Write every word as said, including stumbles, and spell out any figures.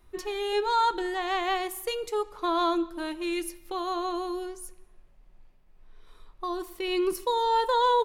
him a blessing to conquer his foes. All things for the